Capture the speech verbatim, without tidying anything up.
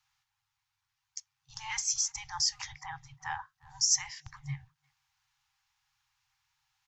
Il est assisté d'un secrétaire d'État, Monsef Boudem.